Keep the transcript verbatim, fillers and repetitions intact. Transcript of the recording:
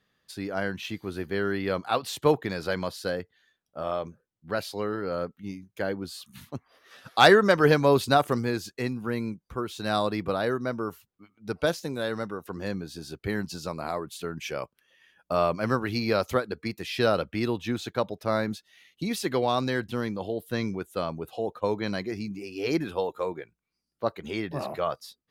See, Iron Sheik was a very um, outspoken, as I must say, um, wrestler. Uh, he, guy was. I remember him most not from his in-ring personality, but I remember the best thing that I remember from him is his appearances on the Howard Stern show. Um, I remember he uh, threatened to beat the shit out of Beetlejuice a couple times. He used to go on there during the whole thing with um, with Hulk Hogan. I guess he, he hated Hulk Hogan, fucking hated wow. his guts.